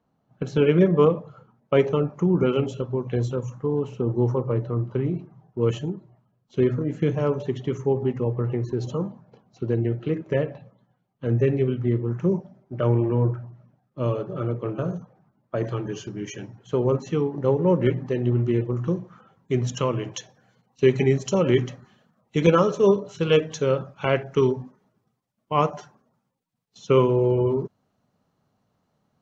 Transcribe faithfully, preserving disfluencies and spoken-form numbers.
So remember, Python two doesn't support TensorFlow, so go for Python three version. So if, if you have sixty-four bit operating system, so then you click that, and then you will be able to download uh, Anaconda Python distribution. So once you download it, then you will be able to install it. So you can install it. You can also select uh, add to path. So